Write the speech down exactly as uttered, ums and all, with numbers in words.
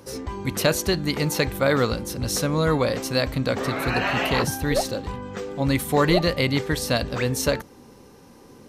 We tested the insect virulence in a similar way to that conducted for the P K S three study. Only forty to eighty percent of insects